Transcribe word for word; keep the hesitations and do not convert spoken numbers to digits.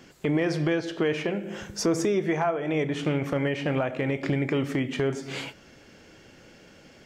Image based question. So see if you have any additional information like any clinical features,